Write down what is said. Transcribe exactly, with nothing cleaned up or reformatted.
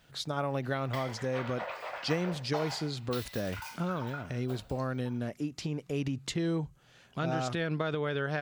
It's not only Groundhog's Day, but James Joyce's birthday. Oh, yeah. He was born in uh, eighteen eighty-two. Understand, uh, by the way, there